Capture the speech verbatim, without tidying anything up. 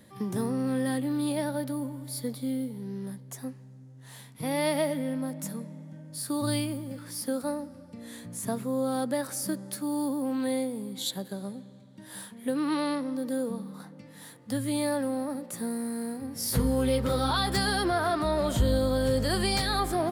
Dans la lumière douce du matin, elle m'attend, sourire serein. Sa voix berce tous mes chagrins. Le monde dehors devient lointain. Sous les bras de maman, je redeviens enfant.